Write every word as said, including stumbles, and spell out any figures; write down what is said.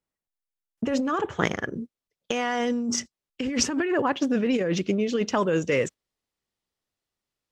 there's not a plan. And if you're somebody that watches the videos, you can usually tell those days.